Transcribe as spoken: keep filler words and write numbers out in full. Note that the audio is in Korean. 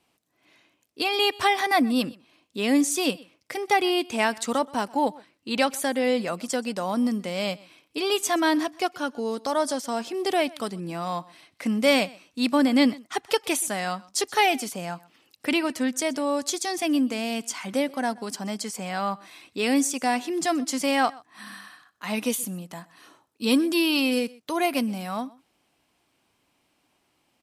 일이팔일님, 예은씨, 큰딸이 대학 졸업하고 이력서를 여기저기 넣었는데 일, 이 차만 합격하고 떨어져서 힘들어했거든요. 근데 이번에는 합격했어요. 축하해주세요. 그리고 둘째도 취준생인데 잘 될 거라고 전해주세요. 예은씨가 힘 좀 주세요. 알겠습니다. 옌디 또래겠네요.